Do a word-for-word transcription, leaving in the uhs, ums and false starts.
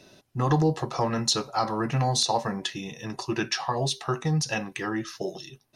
Notable proponents of Aboriginal sovereignty included Charles Perkins and Gary Foley.